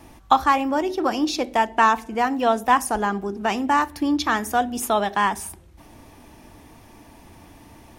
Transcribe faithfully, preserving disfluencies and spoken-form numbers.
آخرین باری که با این شدت برف دیدم یازده سالم بود و این برف تو این چند سال بی سابقه است.